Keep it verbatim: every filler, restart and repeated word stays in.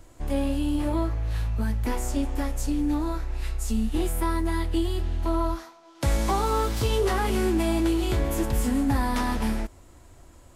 てよ私たちの小さな一歩、大きな夢につつま